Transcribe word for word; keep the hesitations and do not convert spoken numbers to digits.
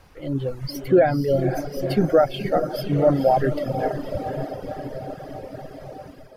engines, two ambulances, two brush trucks, and one water tender.